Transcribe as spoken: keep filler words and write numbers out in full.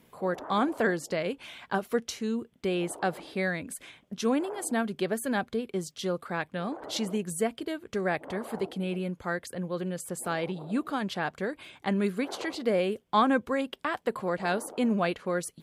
Court on Thursday uh, for two days of hearings. Joining us now to give us an update is Jill Cracknell. She's the Executive Director for the Canadian Parks and Wilderness Society Yukon chapter, and we've reached her today on a break at the courthouse in Whitehorse,